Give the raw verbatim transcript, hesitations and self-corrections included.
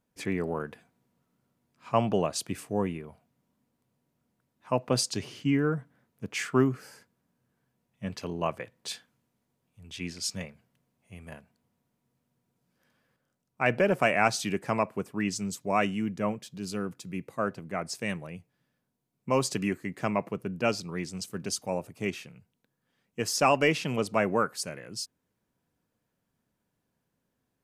through your word. Humble us before you. Help us to hear the truth and to love it. In Jesus' name, amen. I bet if I asked you to come up with reasons why you don't deserve to be part of God's family, most of you could come up with a dozen reasons for disqualification. If salvation was by works, that is.